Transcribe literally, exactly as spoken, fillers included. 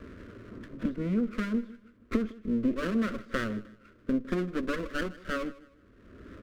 His new friends pushed the element of silence until the day outside